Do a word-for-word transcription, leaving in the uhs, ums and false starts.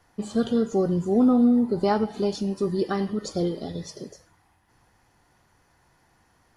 Im Viertel wurden Wohnungen, Gewerbeflächen sowie ein Hotel errichtet.